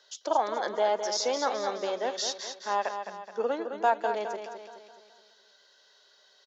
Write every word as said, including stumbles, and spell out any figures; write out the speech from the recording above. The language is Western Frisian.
Stran dêr't de sinneoanbidders har brún bakke litte.